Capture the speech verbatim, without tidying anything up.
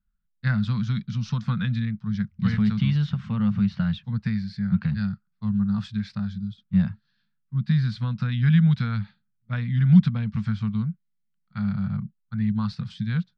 Ja, zo'n zo, zo soort van engineering project. Dus voor je thesis doen. Of voor, uh, voor je stage? Voor mijn thesis, ja. Okay. ja voor mijn afstudeerstage dus. Ja. Yeah. Voor mijn thesis, want uh, jullie, moeten bij, jullie moeten bij een professor doen. Uh, wanneer je master afstudeert.